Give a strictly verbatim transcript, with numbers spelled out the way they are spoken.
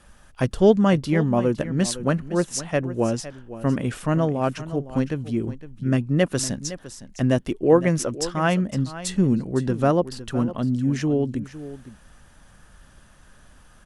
I told my dear mother that Miss Wentworth's head was, from a phrenological point of view, magnificent, and that the organs of time and tune were developed to an unusual degree.